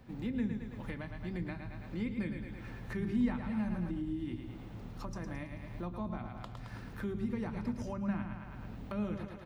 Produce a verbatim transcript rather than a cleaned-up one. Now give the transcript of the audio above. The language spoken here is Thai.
นิดนึงโอเคไหมนิดนึงนะนิดนึงคือพี่อยากให้งานมันดีเข้าใจไหมแล้วก็แบบคือพี่ก็อยากให้ทุกคนน่ะเออ